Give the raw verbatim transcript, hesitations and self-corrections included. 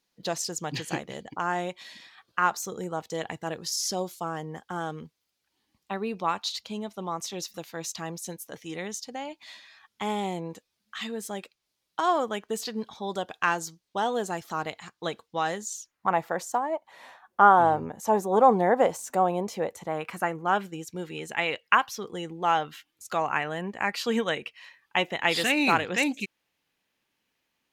just as much as I did. I absolutely loved it. I thought it was so fun. Um, I rewatched King of the Monsters for the first time since the theaters today, and I was like, oh, like this didn't hold up as well as I thought it like was when I first saw it. Um, mm. So I was a little nervous going into it today because I love these movies. I absolutely love Skull Island. Actually, like I think I just Same. thought it was. Thank you.